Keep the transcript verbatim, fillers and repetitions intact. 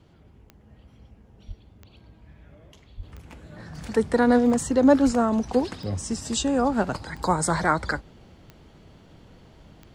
A teď teda nevím, jestli jdeme do zámku. Myslím si, že jo, hele, taková zahrádka.